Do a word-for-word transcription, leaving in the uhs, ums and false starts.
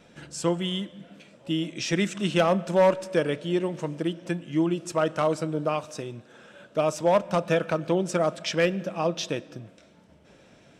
sowie die schriftliche Antwort der Regierung vom dritten Juli zweitausendachtzehn. Das Wort hat Herr Kantonsrat Gschwend, Altstetten.